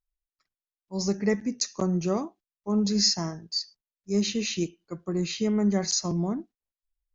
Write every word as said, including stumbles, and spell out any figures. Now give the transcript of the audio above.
Pels decrèpits com jo, bons i sans, i eixe xic que pareixia menjar-se el món!